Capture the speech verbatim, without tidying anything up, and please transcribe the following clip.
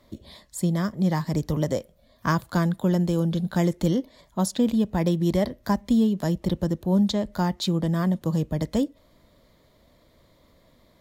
சீனா நிராகரித்துள்ளது. ஆப்கான் குழந்தை ஒன்றின் கழுத்தில் ஆஸ்திரேலிய படை வீரர் கத்தியை வைத்திருப்பது போன்ற காட்சியுடனான புகைப்படத்தை